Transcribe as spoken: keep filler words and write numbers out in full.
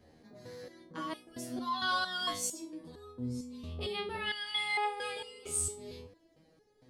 I was lost in love's embrace.